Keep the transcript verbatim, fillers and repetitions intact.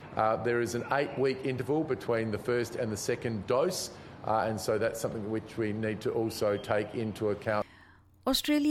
Uh, there is an eight-week interval between the first and the second dose, uh, and so that's something which we need to also take into account. Australia